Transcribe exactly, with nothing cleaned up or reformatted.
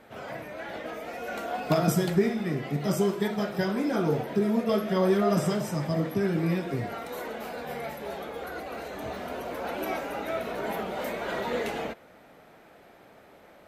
Para servirle, esta orquesta Camínalo, tributo al caballero de la salsa, para ustedes, mi gente.